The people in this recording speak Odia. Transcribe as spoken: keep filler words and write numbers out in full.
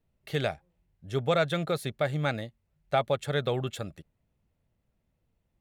ଦେଖିଲା, ଯୁବରାଜଙ୍କ ସିପାହୀମାନେ ତା ପଛରେ ଦୌଡ଼ୁଛନ୍ତି ।